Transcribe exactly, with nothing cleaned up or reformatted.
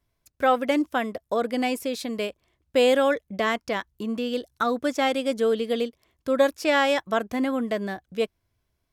Provident fund ഓർഗനൈസേഷന്റെ payroll data ഇന്ത്യയിൽ ഔപചാരിക ജോലികളിൽ തുടർച്ചയായ വർദ്ധനവുണ്ടെന്ന് വ്യക്തമാക്കുന്നു.